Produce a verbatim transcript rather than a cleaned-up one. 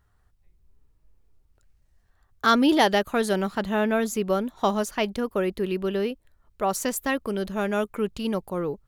আমি লাডাখৰ জনসাধাৰণৰ জীৱন সহজসাধ্য কৰি তুলিবলৈ প্ৰচেষ্টাৰ কোনো ধৰণৰ ক্ৰুটি নকৰোঁ।